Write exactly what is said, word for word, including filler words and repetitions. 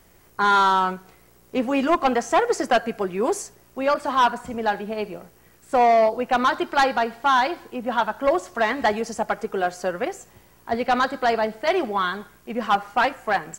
Um, if we look on the services that people use, we also have a similar behavior. So we can multiply by five if you have a close friend that uses a particular service, and you can multiply by thirty-one if you have five friends